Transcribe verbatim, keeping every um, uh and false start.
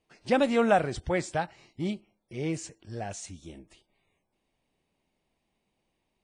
Ya me dieron la respuesta y es la siguiente.